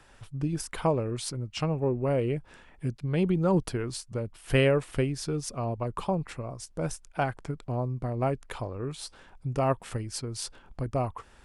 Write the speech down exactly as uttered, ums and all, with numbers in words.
of these colors in a general way, it may be noticed that fair faces are by contrast best acted on by light colors and dark faces by dark.